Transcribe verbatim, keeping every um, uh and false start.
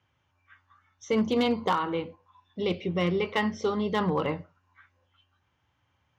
Sentimentale, le più belle canzoni d'amore.